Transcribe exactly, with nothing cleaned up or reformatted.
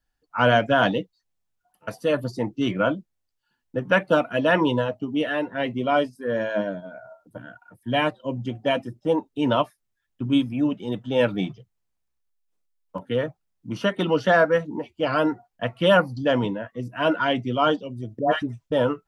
على ذلك السيرفيس انتجرال نتذكر alumina to be an idealized uh, flat object that is thin enough to be viewed in a plane region. اوكي okay. بشكل مشابه نحكي عن a curved lamina is an idealized object that is thin